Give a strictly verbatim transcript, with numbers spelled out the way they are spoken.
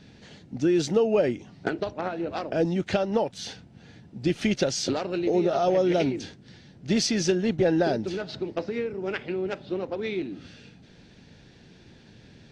There is no way, and you cannot defeat us on our land. This is a Libyan land.